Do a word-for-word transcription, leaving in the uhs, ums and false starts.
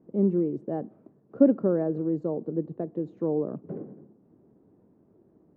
injuries that could occur as a result of the defective stroller.